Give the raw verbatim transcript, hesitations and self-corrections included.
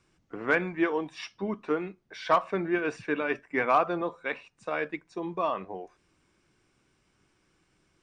Wenn wir uns sputen, schaffen wir es vielleicht gerade noch rechtzeitig zum Bahnhof.